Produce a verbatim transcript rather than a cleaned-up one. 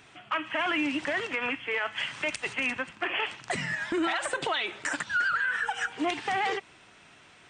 I'm telling you, you couldn't give me chill. Fix it, Jesus. Pass the plate. Nick said.